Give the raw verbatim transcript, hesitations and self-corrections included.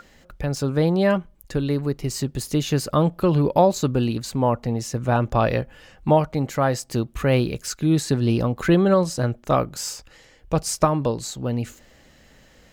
Pennsylvania, to live with his superstitious uncle who also believes Martin is a vampire. Martin tries to prey exclusively on criminals and thugs, but stumbles when he